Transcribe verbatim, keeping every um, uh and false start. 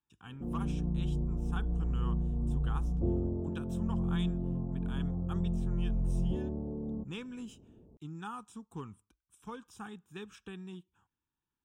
einen waschechten Cypreneur zu Gast und dazu noch einen mit einem ambitionierten Ziel, nämlich in naher Zukunft Vollzeit selbstständig